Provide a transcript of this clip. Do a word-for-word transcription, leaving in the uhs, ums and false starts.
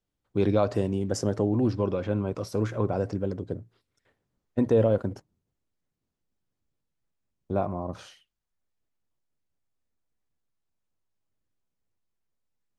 ويرجعوا تاني، بس ما يطولوش برضه عشان ما يتاثروش قوي بعادات البلد وكده. انت ايه رايك انت؟ لا ما اعرفش.